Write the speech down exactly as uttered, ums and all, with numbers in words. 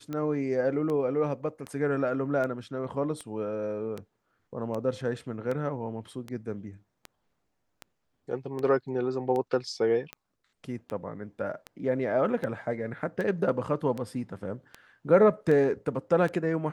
ناوي. قالوا له قالوا له هتبطل سجاير ولا لا؟ قال لهم لا انا مش ناوي خالص و... وانا ما اقدرش اعيش من غيرها، وهو مبسوط جدا بيها. يعني انت من رايك اني لازم ببطل السجاير؟ اكيد طبعا. انت يعني اقول لك على حاجه، يعني حتى ابدا بخطوه بسيطه، فاهم؟ جرب ت- تبطلها كده يوم